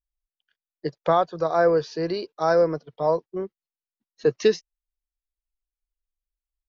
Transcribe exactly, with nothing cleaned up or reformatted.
It is part of the Iowa City, Iowa Metropolitan Statistical Area.